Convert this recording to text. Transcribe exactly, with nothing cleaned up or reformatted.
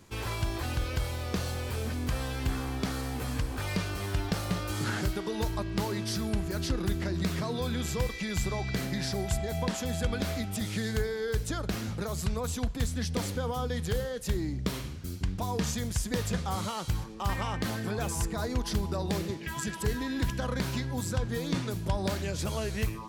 Гэта было аднойчы ўвечары, калі калолі зоркі зрок. Ішоў снег па ўсёй зямлі і ціхі ветер разносіў песні, што спявалі дзеці па ўсім свеце. Ага, ага, пляскаючы ў далоні, зіхцелі ліхтарыкі ў завейным палоне. Чалавек